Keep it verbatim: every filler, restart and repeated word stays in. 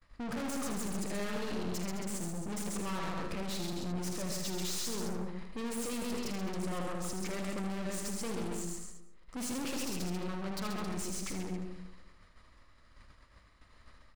In consequence of his early, intense, and mystic-like application in his first Jewish school, he received at ten years old some dreadful nervous disease. This interested him and I went on with his history.